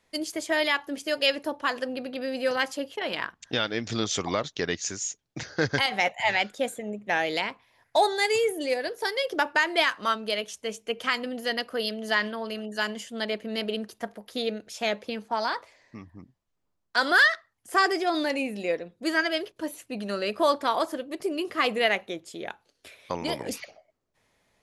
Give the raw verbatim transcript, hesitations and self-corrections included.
Dün işte şöyle yaptım işte yok evi toparladım gibi gibi videolar çekiyor ya. Yani influencerlar gereksiz. Evet evet kesinlikle öyle. Onları izliyorum. Sonra diyorum ki bak ben de yapmam gerek işte işte kendimi düzene koyayım, düzenli olayım, düzenli şunları yapayım, ne bileyim kitap okuyayım, şey yapayım falan. Hı hı. Ama sadece onları izliyorum. Bu yüzden de benimki pasif bir gün oluyor. Koltuğa oturup bütün gün kaydırarak geçiyor. Diyor, Anladım.